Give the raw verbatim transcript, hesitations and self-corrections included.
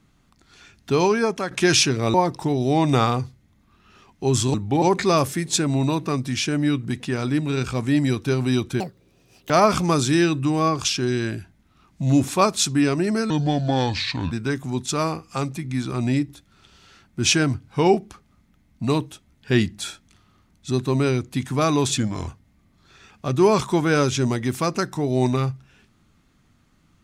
תיאוריית הקשר על הקורונה עוזרות להפיץ אמונות אנטישמיות בקהלים רחבים יותר ויותר. כך מזהיר דוח שמופץ בימים אלה ממש על ידי קבוצה אנטי-גזענית בשם Hope Not Hate. זאת אומרת, תקווה לא שנאה. הדוח קובע שמגפת הקורונה